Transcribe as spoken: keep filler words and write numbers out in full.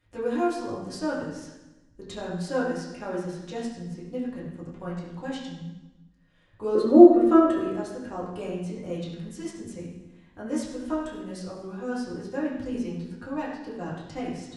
The rehearsal of the service. The term service carries a suggestion significant for the point in question. Grows more perfunctory as the cult gains in age and consistency, and this perfunctoriness of the rehearsal is very pleasing to the correct, devout taste.